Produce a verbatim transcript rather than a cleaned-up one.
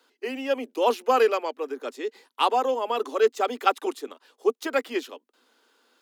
এই নিয়ে আমি দশ বার এলাম আপনাদের কাছে, আবারও আমার ঘরের চাবি কাজ করছে না। হচ্ছেটা কি এসব?